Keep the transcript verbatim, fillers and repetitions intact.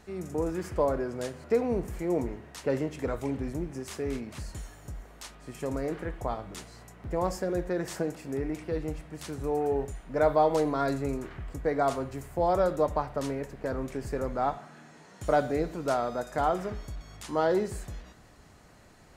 E boas histórias, né? Tem um filme que a gente gravou em dois mil e dezesseis, se chama Entre Quadros. Tem uma cena interessante nele que a gente precisou gravar uma imagem que pegava de fora do apartamento, que era no terceiro andar, para dentro da, da casa, mas